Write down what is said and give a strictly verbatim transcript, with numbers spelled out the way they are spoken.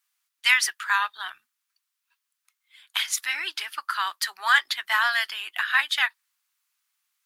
there's a problem. And it's very difficult to want to validate a hijacker.